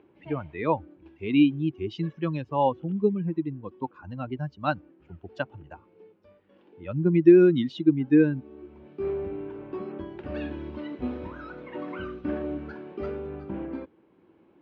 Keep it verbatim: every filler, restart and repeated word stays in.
필요한데요. 대리인이 대신 수령해서 송금을 해드리는 것도 가능하긴 하지만 좀 복잡합니다. 연금이든 일시금이든